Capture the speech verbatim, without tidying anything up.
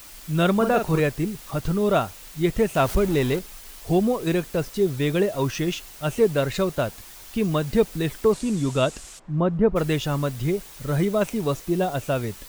नर्मदा खोऱ्यातील हथनोरा येथे सापडलेले होमो इरेक्टसचे वेगळे अवशेष असे दर्शवतात की मध्य प्लेस्टोसीन युगात मध्य प्रदेशामध्ये रहिवासी वस्तीला असावेत.